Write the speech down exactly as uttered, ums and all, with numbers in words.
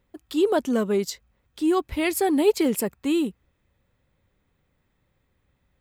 की मतलब अछि? की ओ फेरसँ नहि चलि सकतीह?